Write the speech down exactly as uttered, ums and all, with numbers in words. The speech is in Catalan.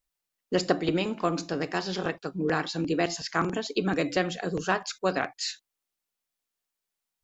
L'establiment consta de cases rectangulars amb diverses cambres i magatzems adossats quadrats.